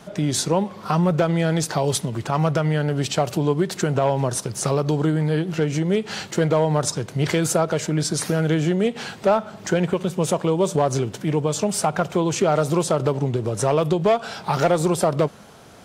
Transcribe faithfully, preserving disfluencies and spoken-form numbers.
ის რომ ამ ადამიანის თაოსნობით, ამ ადამიანების ჩართულობით ჩვენ დავამარცხეთ ძალადობრივი რეჟიმი, ჩვენ დავამარცხეთ მიხეილ სააკაშვილის სისხლიანი რეჟიმი და ჩვენი ქვეყნის მოსახლეობას ვაძლევთ პირობას, რომ საქართველოში არასდროს არ დაბრუნდება ძალადობა, აღარასდროს არ